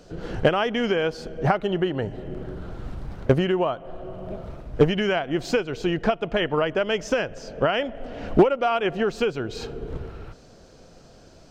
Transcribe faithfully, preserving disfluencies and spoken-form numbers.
and I do this, how can you beat me? If you do what? If you do that, you have scissors, so you cut the paper, right? That makes sense, right? What about if you're scissors?